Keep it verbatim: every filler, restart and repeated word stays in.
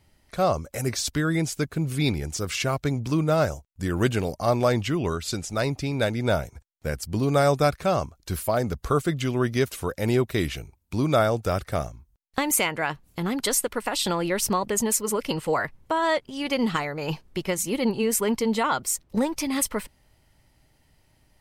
Come and experience the convenience of shopping Blue Nile, the original online jeweler since nineteen ninety-nine. That's Blue Nile dot com to find the perfect jewelry gift for any occasion. Blue Nile dot com. I'm Sandra, and I'm just the professional your small business was looking for. But you didn't hire me because you didn't use LinkedIn Jobs. LinkedIn has prof-